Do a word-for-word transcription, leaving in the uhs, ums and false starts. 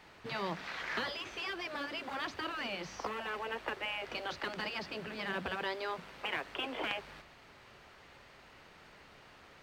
Alicia de Madrid, buenas tardes. Hola, buenas tardes. ¿Qué nos cantarías que incluyera la palabra año? Mira, quince.